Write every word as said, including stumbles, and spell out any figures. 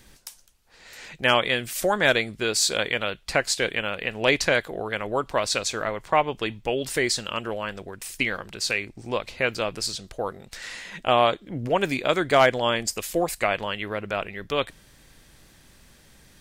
Now, in formatting this uh, in a text in a in LaTeX or in a word processor, I would probably boldface and underline the word theorem to say, look, heads up, this is important. Uh, one of the other guidelines, the fourth guideline you read about in your book,